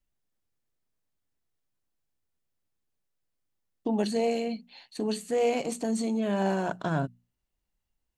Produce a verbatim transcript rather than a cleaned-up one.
Su merced, su merced está enseñada a...